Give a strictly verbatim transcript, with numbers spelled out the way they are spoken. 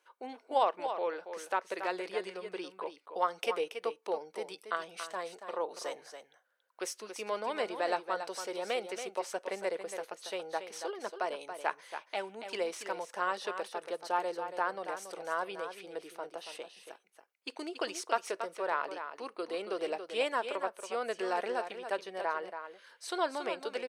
Un wormhole che sta per Galleria di Lombrico, o anche detto Ponte di Einstein-Rosen. Quest'ultimo nome rivela quanto seriamente si possa prendere questa faccenda, che solo in apparenza è un utile escamotage per far viaggiare lontano le astronavi nei film di fantascienza. I cunicoli spazio-temporali, pur godendo della piena approvazione della relatività generale, sono al momento delle